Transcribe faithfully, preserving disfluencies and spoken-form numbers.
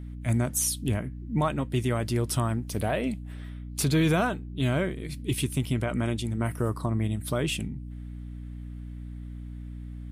And that's, you know, might not be the ideal time today to do that, you know, if, if you're thinking about managing the macroeconomy and inflation.